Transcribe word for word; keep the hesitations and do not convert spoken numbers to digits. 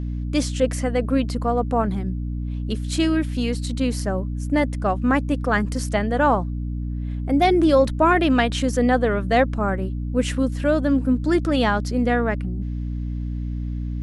districts had agreed to call upon him. If Chu refused to do so, Snetkov might decline to stand at all. And then the old party might choose another of their party, which would throw them completely out in their reckoning.